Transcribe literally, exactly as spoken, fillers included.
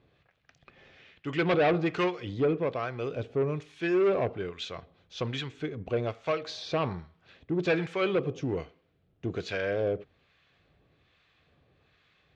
Du glemmer det aldrig punktum d k hjælper dig med at få nogle fede oplevelser, som ligesom bringer folk sammen. Du kan tage dine forældre på tur. Du kan tage